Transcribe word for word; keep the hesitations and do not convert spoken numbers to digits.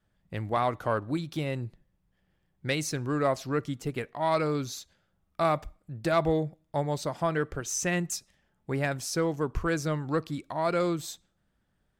in Wild Card Weekend. Mason Rudolph's rookie ticket autos up double, almost one hundred percent. We have Silver Prism rookie autos